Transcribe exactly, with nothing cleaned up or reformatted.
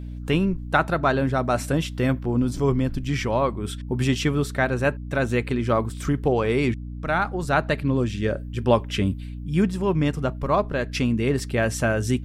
tem, tá trabalhando já há bastante tempo no desenvolvimento de jogos. O objetivo dos caras é trazer aqueles jogos triple A para usar a tecnologia de blockchain. E o desenvolvimento da própria chain deles, que é essa Z